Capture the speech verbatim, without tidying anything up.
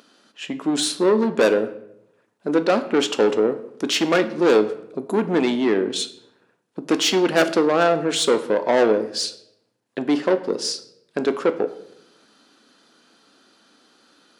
She grew slowly better, and the doctors told her that she might live a good many years, but that she would have to lie on her sofa always, and be helpless and a cripple.